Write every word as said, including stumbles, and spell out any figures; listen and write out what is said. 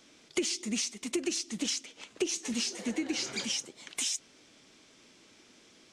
Dişti dişti dişti dişti dişti dişti dişti dişti dişti dişti dişti.